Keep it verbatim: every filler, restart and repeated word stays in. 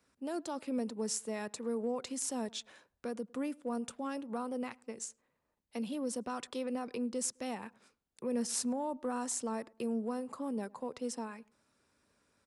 No document was there to reward his search but the brief one twined round the necklace, and he was about giving up in despair when a small brass slide in one corner caught his eye.